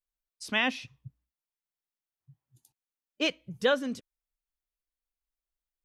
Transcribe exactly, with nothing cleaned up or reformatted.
Smash. It doesn't